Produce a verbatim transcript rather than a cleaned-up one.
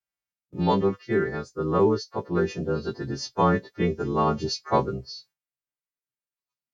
Mondulkiri has the lowest population density despite being the largest province.